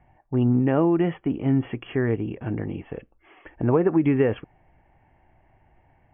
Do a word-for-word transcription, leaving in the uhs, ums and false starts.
we notice the insecurity underneath it. And the way that we do this,